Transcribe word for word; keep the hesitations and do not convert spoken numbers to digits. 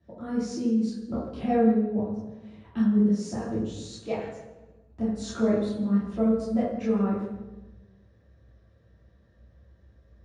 I cease, not caring what, and with a savage scat that scrapes my throat's net drive